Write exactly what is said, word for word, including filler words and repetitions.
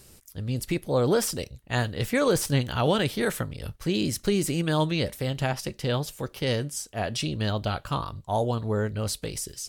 It means people are listening. And if you're listening, I want to hear from you. Please, please email me at fantastic tales for kids at gmail dot com. All one word, no spaces.